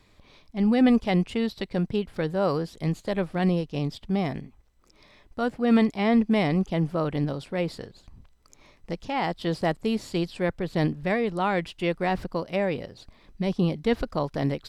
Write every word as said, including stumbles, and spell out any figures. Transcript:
and women can choose to compete for those instead of running against men. Both women and men can vote in those races. The catch is that these seats represent very large geographical areas, making it difficult and expensive